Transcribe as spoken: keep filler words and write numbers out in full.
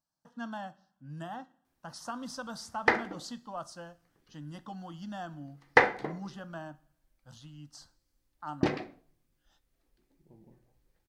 řekneme ne, tak sami sebe stavíme do situace, že někomu jinému můžeme říct ano.